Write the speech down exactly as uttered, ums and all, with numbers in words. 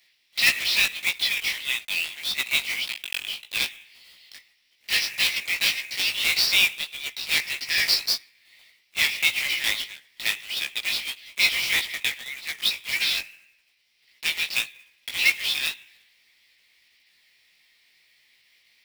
ten percent would be two trillion dollars in interest on the nation. That, that's, that, would be, that would probably exceed what we would collect in taxes if interest rates were ten percent. Because interest rates could never go to ten percent. Why not? They went to twenty percent.